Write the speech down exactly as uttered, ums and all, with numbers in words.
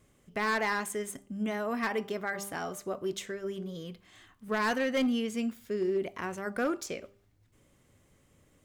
badasses know how to give ourselves what we truly need rather than using food as our go-to.